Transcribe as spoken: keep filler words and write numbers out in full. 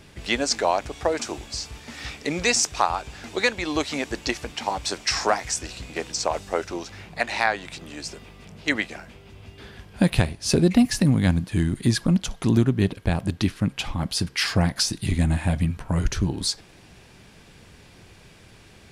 Beginner's Guide for Pro Tools. In this part, we're going to be looking at the different types of tracks that you can get inside Pro Tools and how you can use them. Here we go. Okay, so the next thing we're going to do is we're going to talk a little bit about the different types of tracks that you're going to have in Pro Tools.